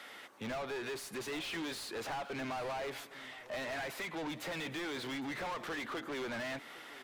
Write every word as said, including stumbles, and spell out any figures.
You know, this this issue is, has happened in my life, and, and I think what we tend to do is we, we come up pretty quickly with an answer.